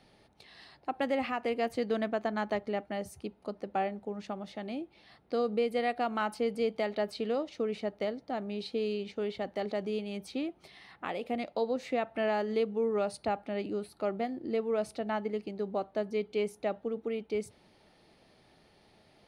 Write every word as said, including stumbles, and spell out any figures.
তো আপনাদের হাতের কাছে ধনেপাতা না থাকলে আপনারা স্কিপ করতে পারেন, কোনো সমস্যা নেই। তো ভেজে রাখা মাছের যে তেলটা ছিল সরিষার তেল, তো আমি সেই সরিষার তেলটা দিয়ে নিয়েছি। আর এখানে অবশ্যই আপনারা লেবুর রসটা আপনারা ইউজ করবেন। লেবুর রসটা না দিলে কিন্তু ভর্তার যে টেস্টটা পুরোপুরি টেস্ট